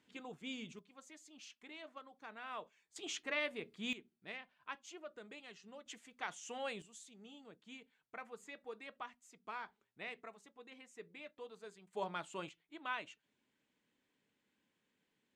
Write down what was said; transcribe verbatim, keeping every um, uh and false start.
aqui no vídeo, que você se inscreva no canal, se inscreve aqui, né? Ativa também as notificações, o sininho aqui, para você poder participar, né? Para você poder receber todas as informações e mais.